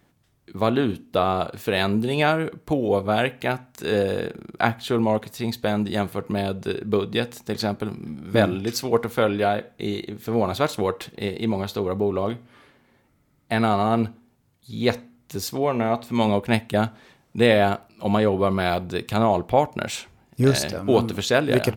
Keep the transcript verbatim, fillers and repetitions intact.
valutaförändringar påverkat eh, actual marketing spend jämfört med budget till exempel. Mm. Väldigt svårt att följa, i, förvånansvärt svårt i, i många stora bolag. En annan jättesvår nöt för många att knäcka, det är om man jobbar med kanalpartners. Just det. Eh, återförsäljare. Vilket